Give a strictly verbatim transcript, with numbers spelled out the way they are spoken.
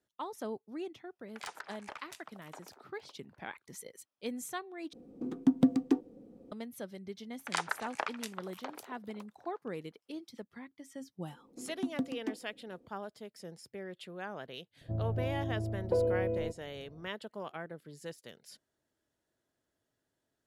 also reinterprets and Africanizes Christian practices. In some regions, elements of indigenous and South Indian religions have been incorporated into the practice as well. Sitting at the intersection of politics and spirituality, Obeah has been described as a magical art of resistance.